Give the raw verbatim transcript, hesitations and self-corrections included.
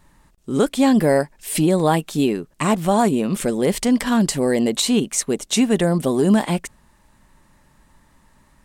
Look younger, feel like you. Add volume for lift and contour in the cheeks with Juvederm Voluma X.